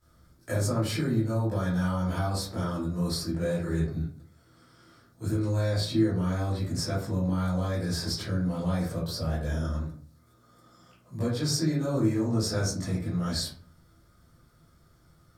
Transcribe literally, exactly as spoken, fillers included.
As I'm sure you know by now, I'm housebound and mostly bedridden. Within the last year, myalgic encephalomyelitis has turned my life upside down. But just so you know, the illness hasn't taken my